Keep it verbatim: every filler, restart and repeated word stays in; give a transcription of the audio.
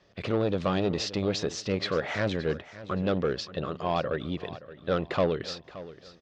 I can only divine and distinguish that stakes were hazarded on numbers and on odd or even, and on colors.